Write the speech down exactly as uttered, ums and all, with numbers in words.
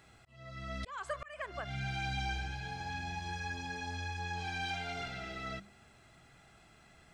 क्या असर पड़ेगा इन पर?